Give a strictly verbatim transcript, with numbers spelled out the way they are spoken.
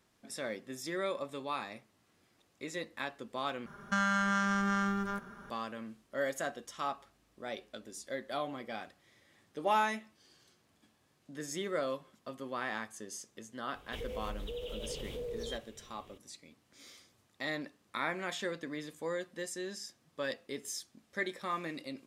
sorry, the zero of the y isn't at the bottom, bottom, or it's at the top right of this, or, oh my god. The y, the zero of the y-axis is not at the bottom of the screen. It is at the top of the screen. And I'm not sure what the reason for this is, but it's pretty common in